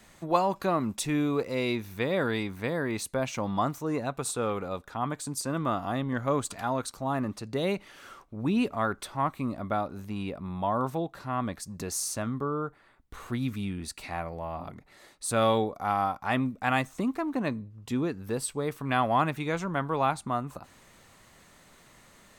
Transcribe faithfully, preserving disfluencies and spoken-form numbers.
Welcome to a very, very special monthly episode of Comics and Cinema. I am your host, Alex Klein, and today we are talking about the Marvel Comics December previews catalog. So uh, I'm, and I think I'm going to do it this way from now on. If you guys remember last month,